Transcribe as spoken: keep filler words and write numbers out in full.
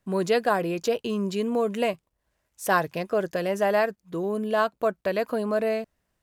म्हजे गाडयेचें इंजीन मोडलें. सारकें करतलें जाल्यार दोन लाख पडटले खंय मरे.